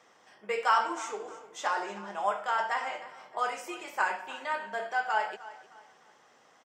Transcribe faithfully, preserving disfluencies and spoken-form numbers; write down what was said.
बेकाबू शो शालीन भनोट का आता है और इसी के साथ टीना दत्ता का